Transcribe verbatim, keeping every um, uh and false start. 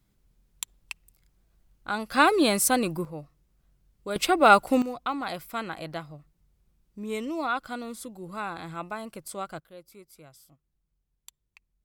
Ankaa mmiɛnsa na egu hɔ. Wɔatwa baako mu ama ɛfa na ɛda hɔ. Mmienu a aka no nso gu hɔ a nhaban nketewa kakra tuatua so.